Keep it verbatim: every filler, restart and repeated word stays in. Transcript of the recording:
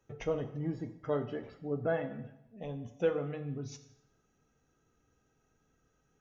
electronic music projects were banned and theremin was